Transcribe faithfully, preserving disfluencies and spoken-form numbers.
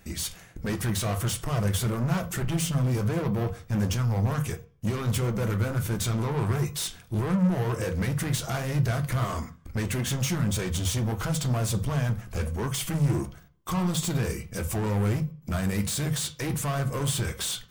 Matrix offers products that are not traditionally available in the general market. You'll enjoy better benefits and lower rates. Learn more at matrix I A dot com. Matrix Insurance Agency will customize a plan that works for you. Call us today at four oh eight, nine eight six, eight five oh six.